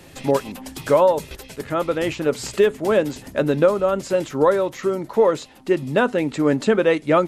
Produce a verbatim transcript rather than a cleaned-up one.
Morton. Golf. The combination of stiff winds and the no-nonsense Royal Troon course did nothing to intimidate young